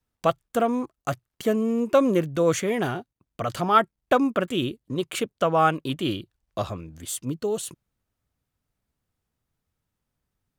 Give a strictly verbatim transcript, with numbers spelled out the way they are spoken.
पत्रम् अत्यन्तं निर्दोषेण प्रथमाट्टं प्रति निक्षिप्तवान् इति अहं विस्मितोऽस्मि।